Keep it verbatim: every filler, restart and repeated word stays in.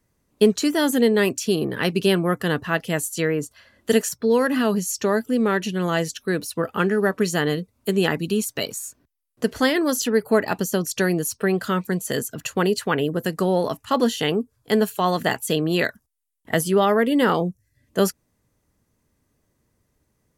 In two thousand nineteen, I began work on a podcast series that explored how historically marginalized groups were underrepresented in the I B D space. The plan was to record episodes during the spring conferences of twenty twenty with a goal of publishing in the fall of that same year. As you already know, those